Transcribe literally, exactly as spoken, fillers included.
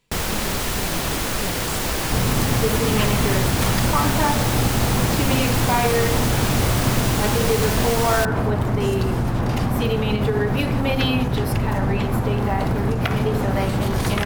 Visiting manager's contract to be expired, like we did before with the city manager review committee, just kind of reinstate that review committee so they can